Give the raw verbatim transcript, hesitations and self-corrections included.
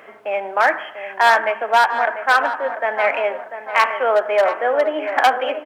in March. Um, there's a lot more promises than there is actual availability of these